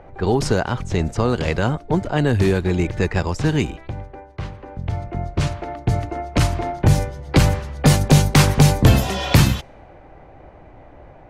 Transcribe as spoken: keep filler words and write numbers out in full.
große achtzehn Zoll Räder und eine höher gelegte Karosserie.